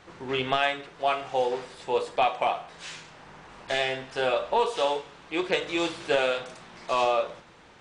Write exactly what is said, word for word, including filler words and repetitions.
remind one hole for spark plug. And uh, also you can use the uh,